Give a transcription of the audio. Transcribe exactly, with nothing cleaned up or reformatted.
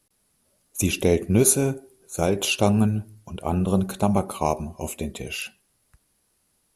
Sie stellt Nüsse, Salzstangen und anderen Knabberkram auf den Tisch.